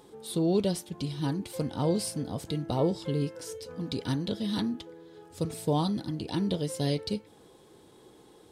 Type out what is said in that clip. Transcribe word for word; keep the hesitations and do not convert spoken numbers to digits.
so dass du die Hand von außen auf den Bauch legst und die andere Hand von vorn an die andere Seite